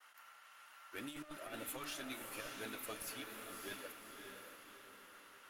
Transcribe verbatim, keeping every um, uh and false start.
Wenn jemand eine vollständige Kehrtwende vollzieht und wird